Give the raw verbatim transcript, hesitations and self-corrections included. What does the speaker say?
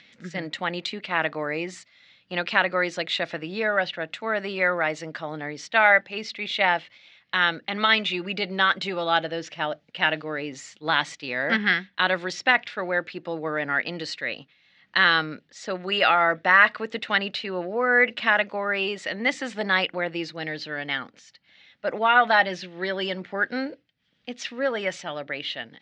mm-hmm. in twenty-two categories. You know, categories like Chef of the Year, Restaurateur of the Year, Rising Culinary Star, Pastry Chef. Um, and mind you, we did not do a lot of those cal- categories last year mm-hmm. out of respect for where people were in our industry. Um, so we are back with the twenty-two award categories, and this is the night where these winners are announced. But while that is really important, it's really a celebration.